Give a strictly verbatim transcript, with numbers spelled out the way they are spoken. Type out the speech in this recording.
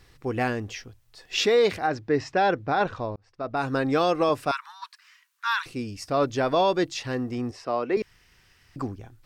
بلند شد. شیخ از بستر برخاست و بهمنیار را فرمود برخیز تا جواب چندین ساله گویم.